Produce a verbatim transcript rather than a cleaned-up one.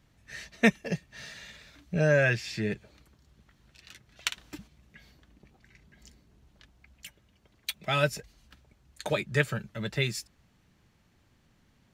Ah, shit. Wow, that's quite different of a taste.